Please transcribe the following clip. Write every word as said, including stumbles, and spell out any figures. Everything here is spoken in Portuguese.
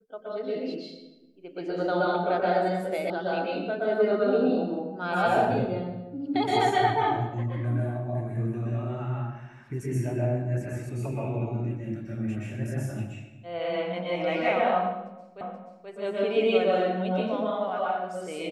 Tropa de Elite. E depois eu vou dar uma procurada nessa série. Já tem que fazer o domingo. Maravilha. Pesquisar nessas pessoas só falam do tempo também, eu acho interessante. É, é legal. Pois eu queria, muito bom falar com você.